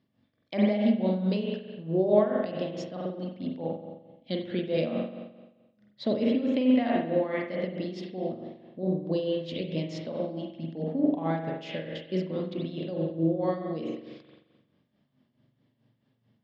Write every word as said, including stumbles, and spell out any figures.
and that he will make war against the holy people and prevail. So if you think that war that the beast will, will wage against the holy people, who are the church, is going to be a war with